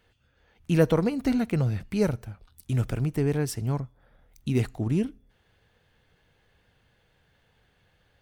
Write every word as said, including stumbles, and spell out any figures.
Y la tormenta es la que nos despierta y nos permite ver al Señor y descubrir